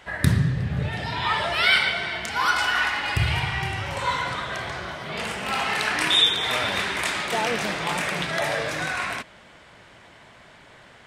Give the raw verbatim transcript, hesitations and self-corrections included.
That was an awesome play.